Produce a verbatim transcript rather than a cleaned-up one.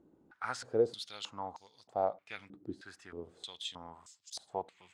Аз харесвам страшно много това тяхното присъствие в Сочи, в обществото, в